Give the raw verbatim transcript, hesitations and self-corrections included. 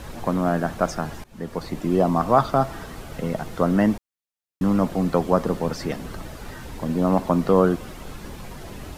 con una de las tasas de positividad más bajas, eh, actualmente en uno punto cuatro por ciento. Continuamos con todo el